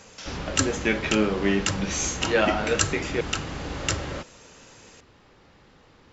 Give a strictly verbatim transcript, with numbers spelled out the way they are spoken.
I think let's steer clear away from this. Yeah, let's take here.